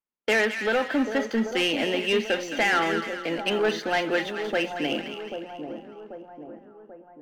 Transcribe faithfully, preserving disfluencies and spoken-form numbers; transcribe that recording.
There is little consistency in the use of sound in English language place names.